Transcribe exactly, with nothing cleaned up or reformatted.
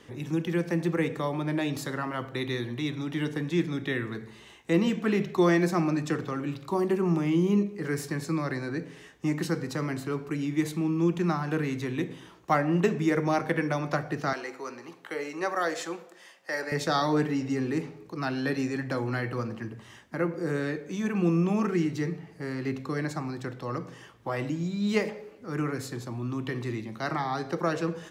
ഇരുന്നൂറ്റി ഇരുപത്തഞ്ച് ബ്രേക്ക് ആകുമ്പോൾ തന്നെ ഇൻസ്റ്റാഗ്രാമിൽ അപ്ഡേറ്റ് ചെയ്തിട്ടുണ്ട് ഇരുന്നൂറ്റി ഇരുപത്തഞ്ച് ഇരുന്നൂറ്റി എഴുപത്. ഇനി ഇപ്പോൾ ലിറ്റ് കോയിനെ സംബന്ധിച്ചിടത്തോളം ലിറ്റ് കോയിൻ്റെ ഒരു മെയിൻ റെസിസ്റ്റൻസ് എന്ന് പറയുന്നത് നിങ്ങൾക്ക് ശ്രദ്ധിച്ചാൽ മനസ്സിലാവും. പ്രീവിയസ് മുന്നൂറ്റി നാല് റീജിയനിൽ പണ്ട് ബിയർ മാർക്കറ്റ് ഉണ്ടാകുമ്പോൾ തട്ടി താലിലേക്ക് വന്നിന്. കഴിഞ്ഞ പ്രാവശ്യം ഏകദേശം ആ ഒരു രീതിയിൽ നല്ല രീതിയിൽ ഡൗൺ ആയിട്ട് വന്നിട്ടുണ്ട്. കാരണം ഈ ഒരു മുന്നൂറ് റീജിയൻ ലിറ്റ് കോയിനെ സംബന്ധിച്ചിടത്തോളം വലിയ ഒരു റെസിസ്റ്റൻസ് മുന്നൂറ്റഞ്ച് റീജിയൻ. കാരണം ആദ്യത്തെ പ്രാവശ്യം